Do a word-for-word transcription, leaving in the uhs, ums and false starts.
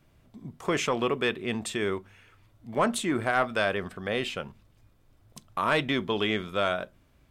push a little bit into, once you have that information, I do believe that